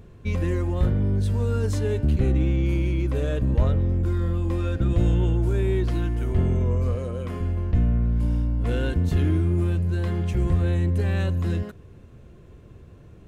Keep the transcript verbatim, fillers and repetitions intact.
There once was a kitty that one girl would always adore. The two of them joined at the